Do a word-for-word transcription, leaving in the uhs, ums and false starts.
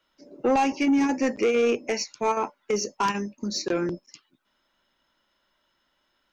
Like any other day as far as I'm concerned.